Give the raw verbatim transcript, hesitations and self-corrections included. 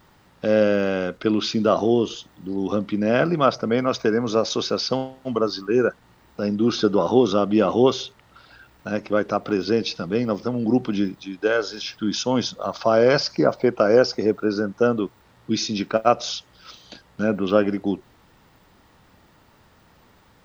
é, pelo Sindarroz do Rampinelli, mas também nós teremos a Associação Brasileira da Indústria do Arroz, a ABIArroz, né, que vai estar presente também. Nós temos um grupo de, de dez instituições, a FAESC, a FETAESC, representando os sindicatos, né, dos agricultores